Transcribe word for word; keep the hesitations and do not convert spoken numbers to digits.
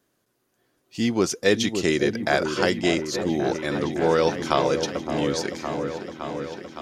He was educated at Highgate School and the Royal College of Music.